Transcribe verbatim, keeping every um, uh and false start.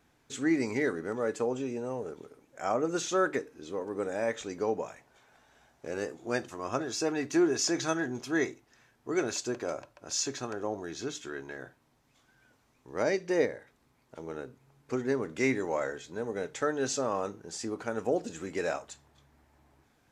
This reading here, remember I told you, you know, out of the circuit is what we're going to actually go by. And it went from one hundred seventy-two to six hundred three. We're going to stick a, a six hundred ohm resistor in there. Right there. I'm going to put it in with gator wires, and then we're going to turn this on and see what kind of voltage we get out.